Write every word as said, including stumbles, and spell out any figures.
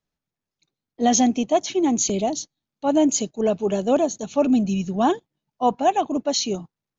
Les entitats financeres poden ser col·laboradores de forma individual o per agrupació.